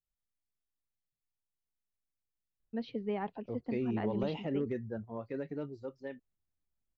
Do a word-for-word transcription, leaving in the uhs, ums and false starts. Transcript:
ماشيه ازاي؟ عارفه السيستم بتاع اوكي والله الانيميشن حلو ازاي؟ جدا، هو كده كده بالظبط زي